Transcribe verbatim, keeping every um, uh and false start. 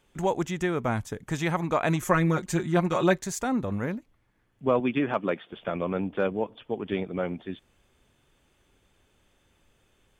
what would you do about it? Because you haven't got any framework to, you haven't got a leg to stand on, really. Well, we do have legs to stand on, and uh, what what we're doing at the moment is